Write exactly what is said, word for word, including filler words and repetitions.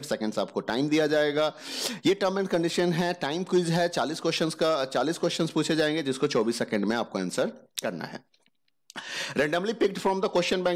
Seconds आपको time दिया जाएगा। ये टर्म एंड कंडीशन है, टाइम क्विज है, चालीस क्वेश्चंस का चालीस क्वेश्चंस पूछे जाएंगे जिसको चौबीस सेकंड में आपको आंसर करना है। Randomly picked from the question bank